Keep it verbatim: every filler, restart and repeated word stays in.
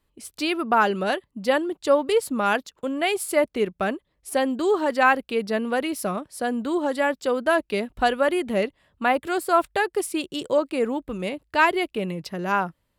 Steve Ballmer, जन्म चौबीस मार्च उन्नैस सए तिरपन, सन दू हजार के जनवरीसँ सन दू हजार चौदह के फरवरी धरि माइक्रोसॉफ्टक सीईओ के रूपमे कार्य कयने छलाह।